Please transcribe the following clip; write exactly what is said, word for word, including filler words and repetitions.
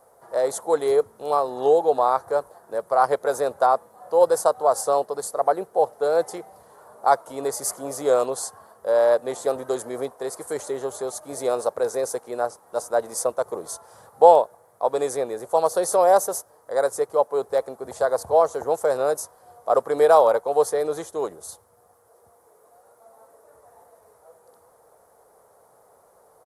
é, escolher uma logomarca, né, para representar toda essa atuação, todo esse trabalho importante aqui nesses quinze anos, é, neste ano de dois mil e vinte e três, que festeja os seus quinze anos, a presença aqui na, na cidade de Santa Cruz. Bom, Albenezinha, as informações são essas. Agradecer aqui o apoio técnico de Chagas Costa, João Fernandes, para o Primeira Hora. Com você aí nos estúdios.